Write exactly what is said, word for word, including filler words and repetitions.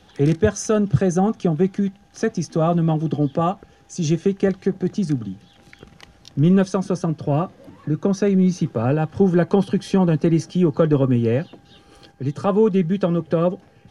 Et les personnes présentes qui ont vécu cette histoire ne m'en voudront pas si j'ai fait quelques petits oublis. mille neuf cent soixante-trois, le conseil municipal approuve la construction d'un téléski au col de Romeyer. Les travaux débutent en octobre